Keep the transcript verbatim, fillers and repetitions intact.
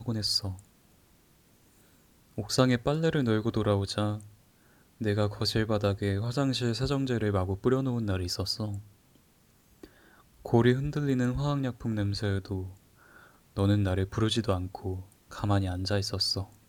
하곤 했어. 옥상에 빨래를 널고 돌아오자 내가 거실 바닥에 화장실 세정제를 마구 뿌려놓은 날이 있었어. 골이 흔들리는 화학약품 냄새에도 너는 나를 부르지도 않고 가만히 앉아 있었어.